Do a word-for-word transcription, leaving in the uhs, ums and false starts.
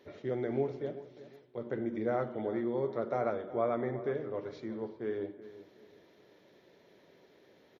región de Murcia, pues permitirá, como digo, tratar adecuadamente los residuos que